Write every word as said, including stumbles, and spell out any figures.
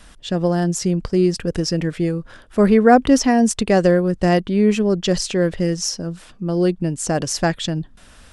Chauvelin seemed pleased with his interview, for he rubbed his hands together with that usual gesture of his, of malignant satisfaction.